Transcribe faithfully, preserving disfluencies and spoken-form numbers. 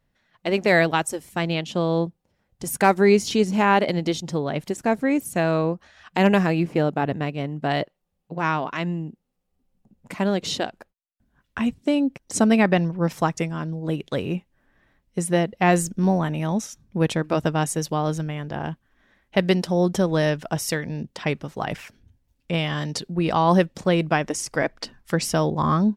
I think there are lots of financial discoveries she's had in addition to life discoveries. So I don't know how you feel about it, Megan, but wow, I'm kind of like shook. I think something I've been reflecting on lately is that as millennials, which are both of us as well as Amanda, have been told to live a certain type of life. And we all have played by the script for so long